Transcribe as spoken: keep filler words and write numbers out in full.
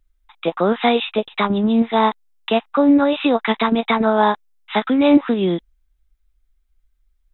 って交際してきたににんが、結婚の意思を固めたのは、昨年冬。